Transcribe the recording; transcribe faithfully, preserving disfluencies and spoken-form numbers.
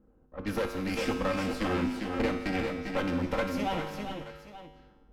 Обязательно еще проанонсируем варианты помимо интерактива.